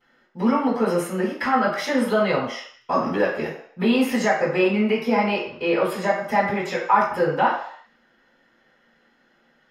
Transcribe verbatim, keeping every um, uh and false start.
burun mukozasındaki kan akışı hızlanıyormuş. Anladım, bir dakika. Beyin sıcaklığı, beynindeki hani e, o sıcaklık temperature arttığında